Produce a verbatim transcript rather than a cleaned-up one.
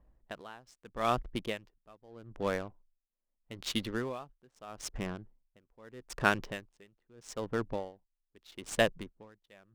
At last the broth began to bubble and boil, and she drew off the saucepan and poured its contents into a silver bowl, which she set before Jem.